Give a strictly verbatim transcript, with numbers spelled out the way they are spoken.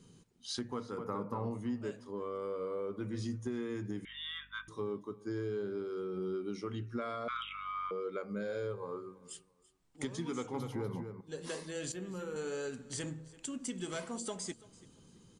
C'est quoi, t'as, t'as, t'as envie d'être, euh, de visiter des villes, d'être côté euh, de jolies plages, euh, la mer euh, quel ouais, type de vacances tu aimes? la, la, la, j'aime, euh, j'aime tout type de vacances tant que c'est